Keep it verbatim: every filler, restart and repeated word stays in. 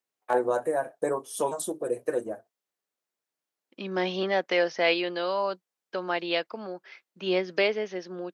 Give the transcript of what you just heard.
al batear, pero son superestrellas. Imagínate, o sea, y uno tomaría como diez veces, es mucho